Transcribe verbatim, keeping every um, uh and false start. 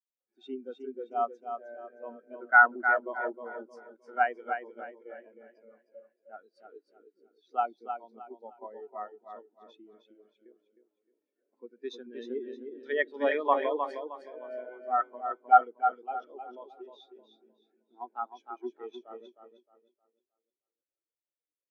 Gezien dat je inderdaad uh, dan met elkaar moet hebben over het verwijderen en ja, het sluiten van de voetbalkooi waar je zie je. Goed, het is een, een, een traject dat al heel lang loopt, uh, waar gewoon duidelijk geluidsoverlast is, een handhavingsverzoek is.